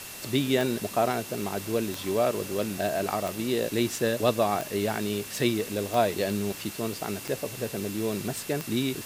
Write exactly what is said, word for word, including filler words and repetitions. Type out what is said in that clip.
نسبيا مقارنة مع دول الجوار والدول العربية ليس وضع يعني سيء للغاية، لأنه في تونس عندنا ثلاثة وثلاثين مليون مسكن